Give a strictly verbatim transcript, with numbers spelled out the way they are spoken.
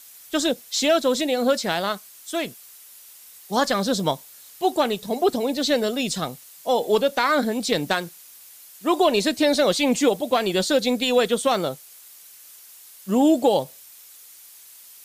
就是邪恶轴心联合起来啦。所以我要讲的是什么？不管你同不同意这些人的立场，哦，我的答案很简单。如果你是天生有兴趣，我不管你的社经地位就算了。如果